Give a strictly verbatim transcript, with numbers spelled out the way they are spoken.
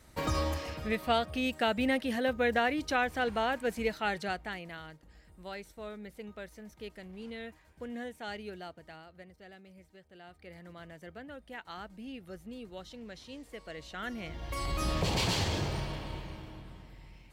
वफाकी काबीना की हलफ बर्दारी, चार साल बाद वज़ीर ख़ारजा तैनात। वॉइस फॉर मिसिंग पर्सनस के कन्वीनर पुन्नल सारियो लापता। वेनेजुएला में हिज़्ब इख्तिलाफ के रहनुमा नज़रबंद। और क्या आप भी वज़नी वॉशिंग मशीन से परेशान हैं?